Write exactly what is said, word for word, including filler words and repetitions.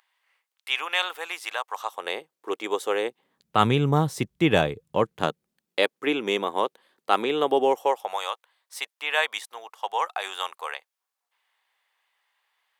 তিৰুনেলভেলী জিলা প্ৰশাসনে প্ৰতি বছৰে তামিল মাহ চিট্টিৰাই অৰ্থাৎ এপ্ৰিল-মে মাহত তামিল নৱবৰ্ষৰ সময়ত চিট্টিৰাই বিষ্ণু উৎসৱৰ আয়োজন কৰে।